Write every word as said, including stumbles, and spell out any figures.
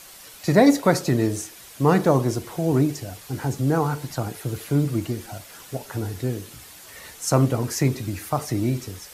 Today's question is, my dog is a poor eater and has no appetite for the food we give her. What can I do? Some dogs seem to be fussy eaters.